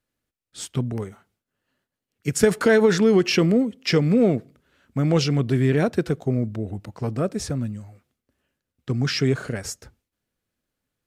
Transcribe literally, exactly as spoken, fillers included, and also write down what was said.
з тобою. І це вкрай важливо. Чому? Чому ми можемо довіряти такому Богу, покладатися на нього? Тому що є хрест.